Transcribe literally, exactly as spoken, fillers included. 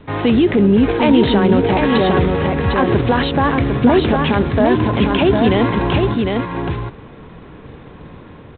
so you can mute any shine or texture, as the flashback, makeup transfer, and cakiness.